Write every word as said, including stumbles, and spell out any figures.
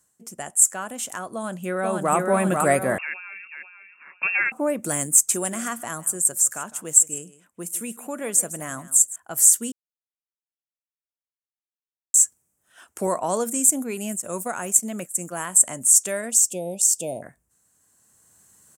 to that Scottish outlaw and hero, oh, Rob Roy McGregor. Rob Roy blends two and a half ounces of Scotch whiskey with three quarters of an ounce of sweet. Pour all of these ingredients over ice in a mixing glass and stir, stir, stir.